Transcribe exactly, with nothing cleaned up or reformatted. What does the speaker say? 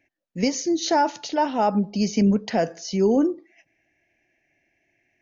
Wissenschaftler haben diese Mutation